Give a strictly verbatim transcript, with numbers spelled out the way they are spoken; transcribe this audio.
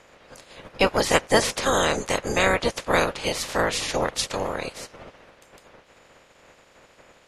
It was at this time that Meredith wrote his first short stories.